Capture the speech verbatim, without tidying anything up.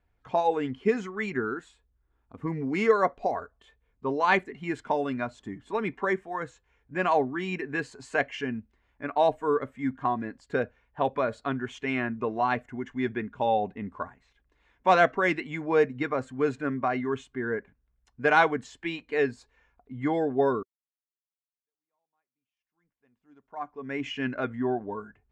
calling his readers, of whom we are a part, the life that he is calling us to. So let me pray for us, then I'll read this section and offer a few comments to help us understand the life to which we have been called in Christ. Father, I pray that you would give us wisdom by your Spirit, that I would speak as your word, through the proclamation of your word.